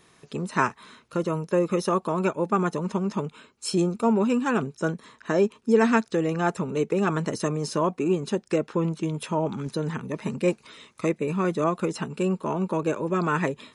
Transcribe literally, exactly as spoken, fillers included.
檢查。佢仲對佢所講嘅奧巴馬總統同前國務卿克林頓喺伊拉克、敘利亞同利比亞問題上面所表現出嘅判斷錯誤進行咗抨擊。佢避開咗佢曾經講過嘅奧巴馬係